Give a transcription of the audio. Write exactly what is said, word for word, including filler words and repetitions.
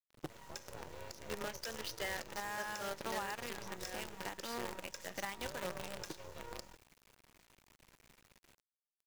otro barrio y no sé, un plato extraño pero bien.